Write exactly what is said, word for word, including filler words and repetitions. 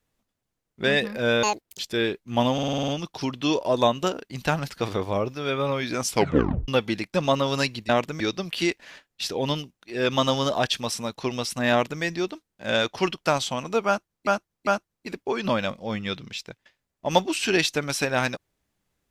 Hı Ve hı. e, işte manavını kurduğu alanda internet kafe vardı ve ben o yüzden sabunla birlikte manavına gidip yardım ediyordum ki işte onun e, manavını açmasına, kurmasına yardım ediyordum. E, kurduktan sonra da ben ben ben gidip oyun oyna, oynuyordum işte. Ama bu süreçte mesela hani